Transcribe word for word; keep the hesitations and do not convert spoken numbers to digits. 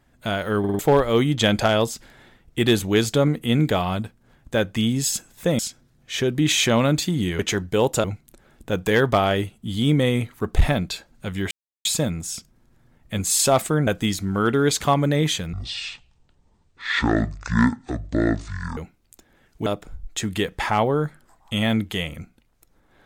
uh, or wherefore, O ye Gentiles, it is wisdom in God that these things should be shown unto you, which are built up, that thereby ye may repent of your sins, and suffer that these murderous combinations shall get above you, up to get power and gain.